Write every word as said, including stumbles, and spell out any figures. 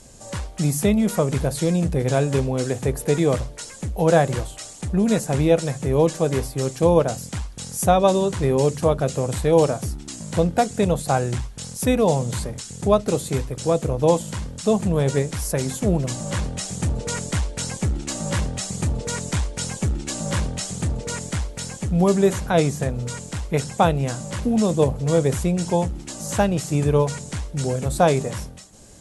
Diseño y fabricación integral de muebles de exterior. Horarios: lunes a viernes de ocho a dieciocho horas, sábado de ocho a catorce horas. Contáctenos al cero once, cuatro siete cuatro dos, dos nueve seis uno. Muebles Eisen, España uno dos nueve cinco, San Isidro, Buenos Aires.